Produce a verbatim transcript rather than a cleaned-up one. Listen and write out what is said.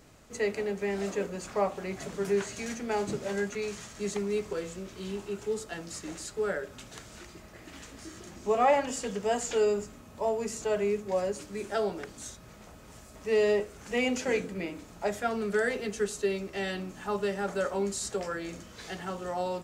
Taken advantage of this property to produce huge amounts of energy using the equation E equals mc squared. What I understood the best of all we studied was the elements. The, they intrigued me. I found them very interesting and how they have their own story and how they're all